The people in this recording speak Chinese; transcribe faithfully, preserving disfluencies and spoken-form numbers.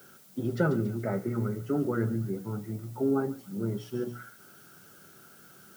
仪仗连改编为中国人民解放军公安警卫师。